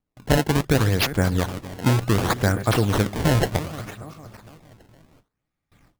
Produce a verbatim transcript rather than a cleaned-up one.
Taipui perheestään ja yhteisestään asumisen haasteista.